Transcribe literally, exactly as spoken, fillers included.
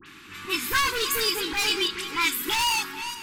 It's zombie season, baby! Let's go!